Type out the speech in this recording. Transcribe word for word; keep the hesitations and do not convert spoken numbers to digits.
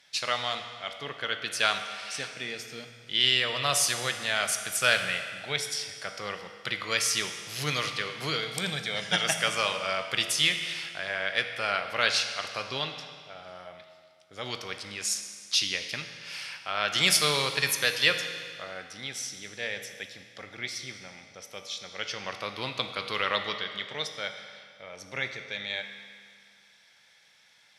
Роман, Артур Карапетян. Всех приветствую. И у нас сегодня специальный гость, которого пригласил, вынудил, вы, вынудил, я бы даже сказал, прийти. Это врач-ортодонт. Зовут его Денис Чиякин. Денису тридцать пять лет. Денис является таким прогрессивным достаточно врачом-ортодонтом, который работает не просто с брекетами